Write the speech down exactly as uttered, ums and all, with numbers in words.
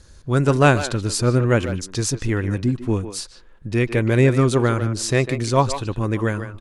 When the last of the Southern regiments disappeared in the deep woods, Dick and many of those around him sank exhausted upon the ground.